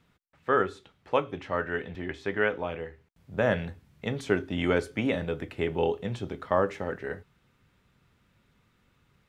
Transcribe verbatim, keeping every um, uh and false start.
First, plug the charger into your cigarette lighter. Then, insert the U S B end of the cable into the car charger.